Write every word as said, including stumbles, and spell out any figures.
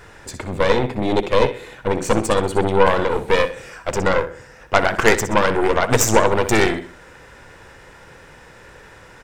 to convey and communicate. I think sometimes when you are a little bit, I don't know, like that creative mind where you're like, this is what I want to do,